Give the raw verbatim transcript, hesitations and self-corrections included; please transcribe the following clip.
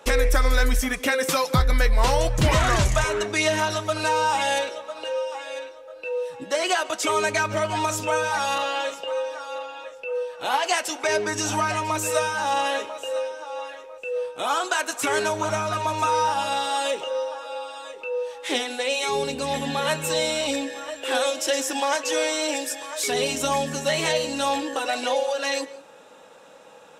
Can they tell them, let me see the candy so I can make my own porno? It's about to be a hell of a night. They got Patron, I got purple on my Sprite. I got two bad bitches right on my side. I'm about to turn up with all of my might. And they only going for my team. I'm chasing my dreams. Shades on cause they hating them, but I know it ain't.